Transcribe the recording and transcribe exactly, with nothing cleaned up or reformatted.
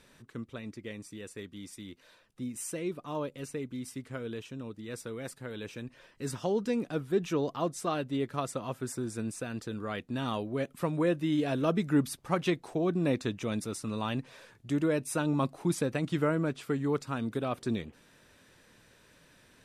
complaint against the S A B C. The Save Our S A B C Coalition, or the S O S Coalition, is holding a vigil outside the ICASA offices in Sandton right now, where, from where the uh, lobby group's project coordinator joins us on the line. Duduetsang Makhuse, thank you very much for your time. Good afternoon.